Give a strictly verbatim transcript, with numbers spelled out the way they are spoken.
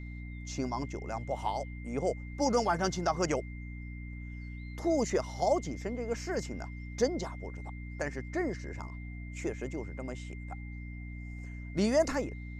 亲王酒量不好，以后不准晚上请他喝酒。吐血好几声这个事情呢，真假不知道，但是正史上啊，确实就是这么写的。李渊他也